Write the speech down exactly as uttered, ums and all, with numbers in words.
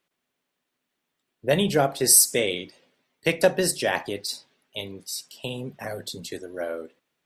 Then he dropped his spade, picked up his jacket, and came out into the road.